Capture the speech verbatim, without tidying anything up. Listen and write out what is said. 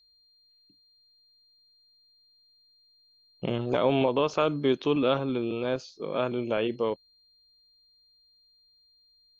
مم. لا، هو الموضوع ساعات بيطول أهل الناس وأهل اللعيبة.